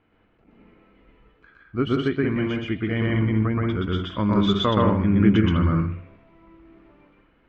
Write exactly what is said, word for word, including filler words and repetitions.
This image became imprinted on the soul in bitumen.